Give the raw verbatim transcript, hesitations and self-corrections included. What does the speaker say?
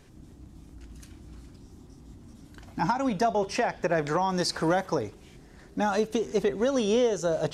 Now, how do we double check that I've drawn this correctly? Now, if it, if it really is a, a